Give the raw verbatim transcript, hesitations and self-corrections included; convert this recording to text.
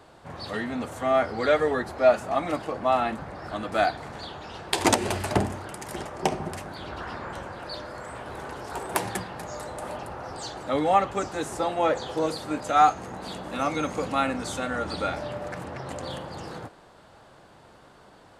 or even the front, or whatever works best. I'm going to put mine on the back. Now we want to put this somewhat close to the top, and I'm going to put mine in the center of the back.